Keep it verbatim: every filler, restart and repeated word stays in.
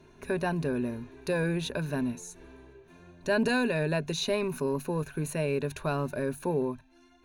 Co-Dandolo, Doge of Venice. Dandolo led the shameful Fourth Crusade of twelve oh four,